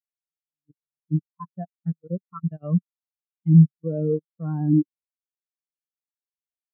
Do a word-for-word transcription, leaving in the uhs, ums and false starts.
we packed up our little condo and drove from